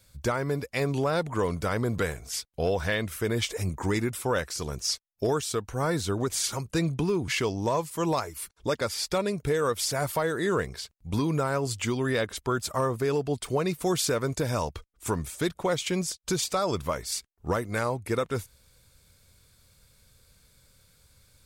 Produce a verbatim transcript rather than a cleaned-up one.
diamond and lab-grown diamond bands, all hand-finished and graded for excellence. Or surprise her with something blue she'll love for life, like a stunning pair of sapphire earrings. Blue Nile's jewelry experts are available twenty-four seven to help, from fit questions to style advice. Right now, get up to...